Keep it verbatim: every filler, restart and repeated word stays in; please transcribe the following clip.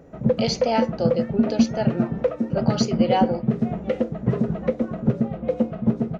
Este acto de culto externo fue considerado